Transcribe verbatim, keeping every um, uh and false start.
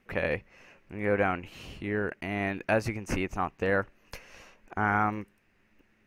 Okay, I'm gonna go down here, and as you can see, it's not there. Um,